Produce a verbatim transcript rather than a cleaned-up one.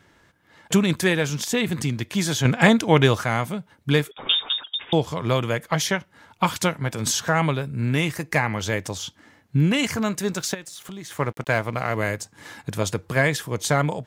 Toen in tweeduizend zeventien de kiezers hun eindoordeel gaven, bleef opvolger Lodewijk Asscher achter met een schamele negen kamerzetels. negenentwintig zetels verlies voor de Partij van de Arbeid. Het was de prijs voor het samen op